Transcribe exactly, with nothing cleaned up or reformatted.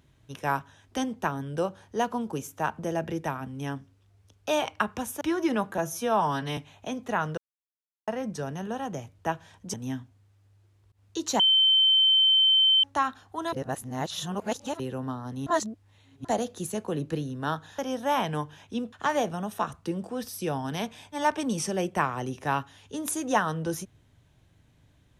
tentando la conquista della Britannia e a passare più di un'occasione entrando nella regione allora detta Germania. I una sono i romani, ma parecchi secoli prima per il Reno avevano fatto incursione nella penisola italica, insediandosi